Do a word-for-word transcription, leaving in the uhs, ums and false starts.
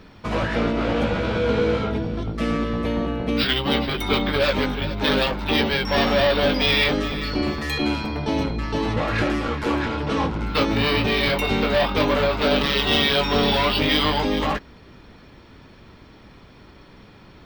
Живы высокогрями христианскими моралями, забвением, страхом, разорением и ложью.